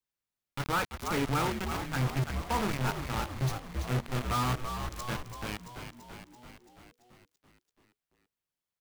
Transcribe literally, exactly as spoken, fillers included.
I'd like to say welcome and thank you for following that guide.